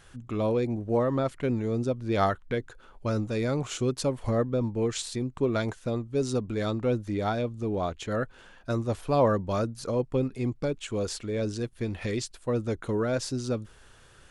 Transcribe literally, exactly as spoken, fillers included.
glowing warm afternoons of the Arctic, when the young shoots of herb and bush seem to lengthen visibly under the eye of the watcher, and the flower buds open impetuously as if in haste for the caresses of